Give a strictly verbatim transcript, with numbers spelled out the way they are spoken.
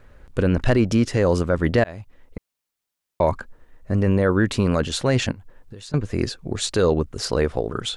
but in the petty details of every day, in talk, and in their routine legislation, their sympathies were still with the slaveholders.